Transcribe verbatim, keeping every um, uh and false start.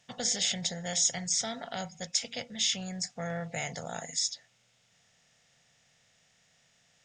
In opposition to this, and some of the ticket machines were vandalized.